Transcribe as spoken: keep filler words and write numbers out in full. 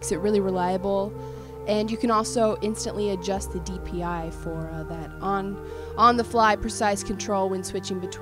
Makes it really reliable, and you can also instantly adjust the D P I for uh, that on on the fly precise control when switching between